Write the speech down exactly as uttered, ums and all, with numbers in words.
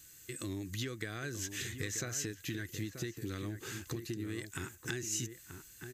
en biogaz. Et ça, c'est une activité que nous allons continuer à inciter